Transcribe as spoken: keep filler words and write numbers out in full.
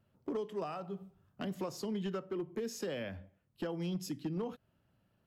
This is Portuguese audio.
Por outro lado, a inflação medida pelo P C E, que é o índice que norteia